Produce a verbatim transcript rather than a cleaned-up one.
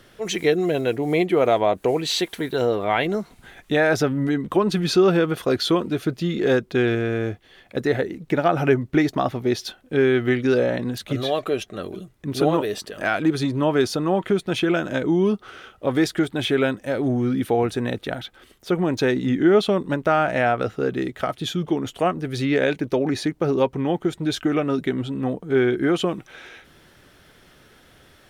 igen, men du mente jo, at der var dårlig sigt, fordi det havde regnet. Ja, altså grunden til, at vi sidder her ved Frederikssund, det er fordi, at, øh, at det har, generelt har det blæst meget fra vest, øh, hvilket er en skidt... Og nordkysten er ude. Nordvest, ja. Ja, lige præcis, nordvest. Så nordkysten af Sjælland er ude, og vestkysten af Sjælland er ude i forhold til natjagt. Så kan man tage i Øresund, men der er, hvad hedder det, kraftig sydgående strøm, det vil sige, at alt det dårlige sigtbarhed op på nordkysten, det skyller ned gennem sådan, øh, Øresund.